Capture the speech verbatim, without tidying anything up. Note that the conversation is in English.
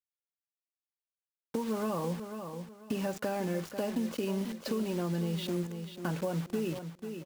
Overall, he has garnered seventeen Tony nominations and won three.